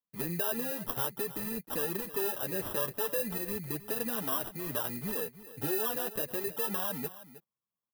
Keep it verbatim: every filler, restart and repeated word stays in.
ભીંડાનું, ભાતુટી, ચૌરીકો અને સોરપોટેલ જેવી ડુક્કરના માંસની વાનગીઓ ગોવાના પ્રચલિતોમાં